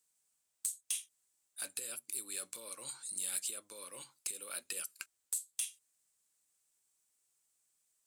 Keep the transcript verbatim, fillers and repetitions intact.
Adek i wi aboro nya ki aboro kelo adek.